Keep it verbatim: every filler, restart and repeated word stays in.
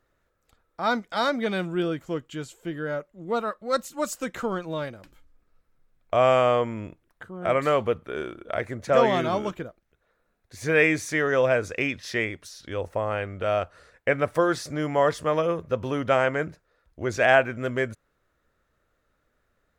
I'm I'm gonna really quick just figure out what are what's what's the current lineup. Um, current. I don't know, but uh, I can tell you. Go on, I'll look it up. Today's cereal has eight shapes. You'll find, uh, and the first new marshmallow, the Blue Diamond, was added in the mid.